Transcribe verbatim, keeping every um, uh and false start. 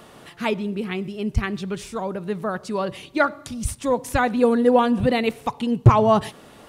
Hiding behind the intangible shroud of the virtual. Your keystrokes are the only ones with any fucking power.